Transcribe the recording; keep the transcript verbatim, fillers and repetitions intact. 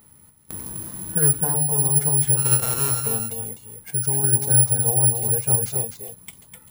日方不能正确对待历史问题，是中日间很多问题的症结。